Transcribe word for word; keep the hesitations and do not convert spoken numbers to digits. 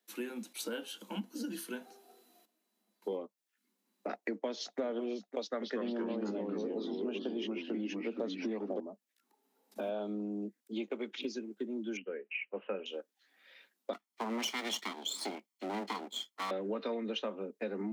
diferente, percebes? É uma coisa diferente. Pô. Ah, eu posso dar, posso dar um bocadinho as últimas férias que fiz, por acaso fui a Roma. Um, e acabei por fazer um bocadinho dos dois. Ou seja, foram umas férias caras, sim, no entanto. Uh, o hotel onde eu estava era